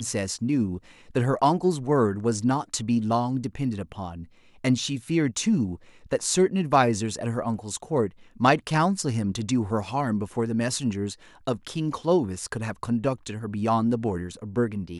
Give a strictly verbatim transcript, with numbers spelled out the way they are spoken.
princess knew that her uncle's word was not to be long depended upon, and she feared, too, that certain advisers at her uncle's court might counsel him to do her harm before the messengers of King Clovis could have conducted her beyond the borders of Burgundy.